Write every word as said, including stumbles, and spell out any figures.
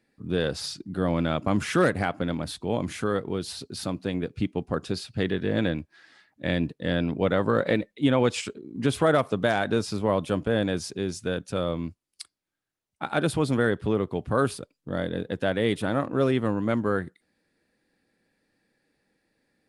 this growing up. I'm sure it happened in my school. I'm sure it was something that people participated in and, and, and whatever. And, you know, what's just right off the bat, this is where I'll jump in is, is that, um, I just wasn't a very political person, right? At, at that age, I don't really even remember